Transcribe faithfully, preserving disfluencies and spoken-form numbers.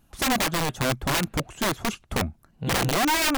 푸상 과정을 정통한 복수의 소식통. 음. 이런 영화는